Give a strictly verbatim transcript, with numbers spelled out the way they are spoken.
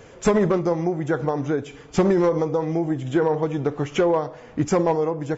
Co mi będą mówić, jak mam żyć? Co mi będą mówić, gdzie mam chodzić do kościoła i co mam robić, jak